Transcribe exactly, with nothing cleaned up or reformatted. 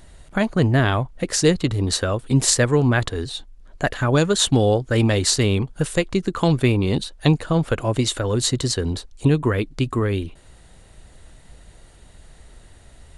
Franklin now exerted himself in several matters that, however small they may seem, affected the convenience and comfort of his fellow citizens in a great degree.